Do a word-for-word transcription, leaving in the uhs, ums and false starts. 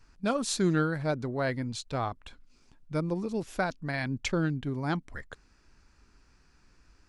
No sooner had the wagon stopped than the little fat man turned to Lampwick.